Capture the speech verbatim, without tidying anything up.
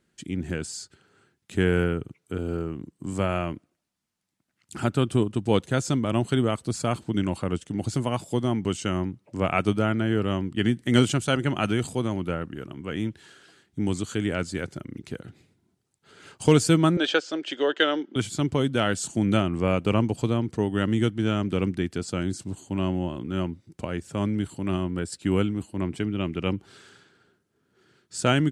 این حس که و حتی تو تو پادکستم برام خیلی وقتا سخت بود این آخرش که می‌خواستم فقط خودم باشم و ادا در نیارم، یعنی انگار داشتم سعی می‌کردم ادای خودم رو در بیارم و این این موضوع خیلی اذیتم می‌کرد. خلاصه من نشستم چیکار کردم؟ نشستم پای درس خوندن و دارم با خودم پروگرامینگ یاد میدم، دارم دیتا ساینس میخونم و نمیدونم پایتون میخونم، اس کیو ال میخونم، چه میدونم، دارم سعی